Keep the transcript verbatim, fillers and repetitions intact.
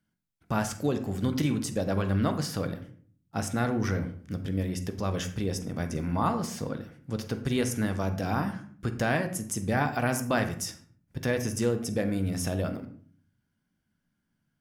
Поскольку внутри у тебя довольно много соли, а снаружи, например, если ты плаваешь в пресной воде, мало соли, вот эта пресная вода пытается тебя разбавить, пытается сделать тебя менее соленым.